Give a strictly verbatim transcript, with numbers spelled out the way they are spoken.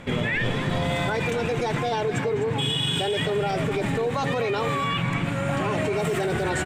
ভাই তোমাদেরকে একটাই আরজ করবো, যেন তোমরা আজ থেকে তওবা করে নাও। হ্যাঁ ঠিক আছে, যেন তোমরা